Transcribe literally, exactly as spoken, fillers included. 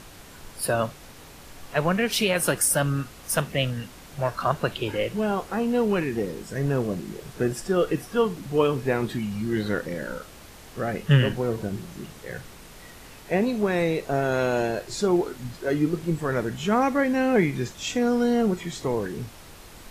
So, I wonder if she has, like, some something more complicated. Well, I know what it is. I know what it is. But it still, it still boils down to user error. Right. Mm. It boils down to user error. Anyway, uh, so, are you looking for another job right now? Are you just chilling? What's your story?